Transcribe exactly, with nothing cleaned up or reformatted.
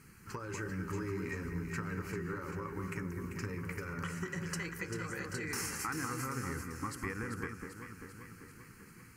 pleasure and glee in trying to figure out what we can take. Uh, take Victor. I never heard of you. Must be a little bit.